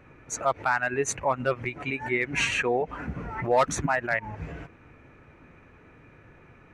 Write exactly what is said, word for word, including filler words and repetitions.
was a panelist on the weekly game show What's My Line?